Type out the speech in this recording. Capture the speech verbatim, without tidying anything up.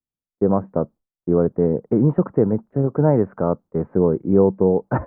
出ましたって言われて、え、飲食店めっちゃ良くないですかってすごい言おうと